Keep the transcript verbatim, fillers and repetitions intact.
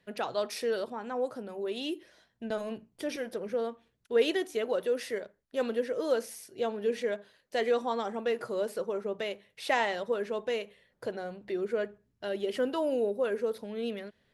找到吃的的话，那我可能唯一能就是怎么说呢？唯一的结果就是要么就是饿死，要么就是在这个荒岛上被渴死，或者说被晒了，或者说被可能比如说呃野生动物或者说丛林里面。